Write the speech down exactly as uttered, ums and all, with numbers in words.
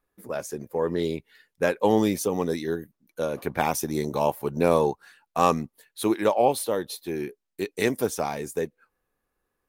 lesson for me that only someone at your uh, capacity in golf would know. Um, so it all starts to emphasize that